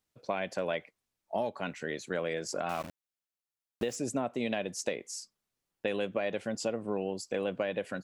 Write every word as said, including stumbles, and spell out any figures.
apply to like all countries really is um, this is not the United States. They live by a different set of rules. They live by a different